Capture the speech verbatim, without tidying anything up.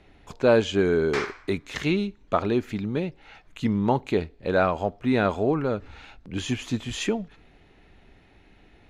reportage euh, écrit, parlé, filmé, qui me manquait. Elle a rempli un rôle de substitution.